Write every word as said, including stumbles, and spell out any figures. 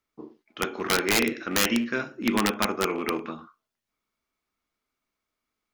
Recorregué Amèrica i bona part d'Europa.